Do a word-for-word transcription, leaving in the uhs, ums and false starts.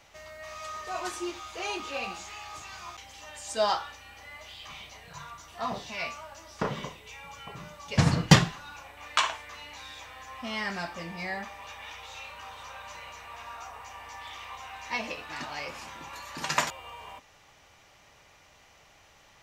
What was he thinking? Sup? Oh, hey. Get some ham up in here. I hate my life.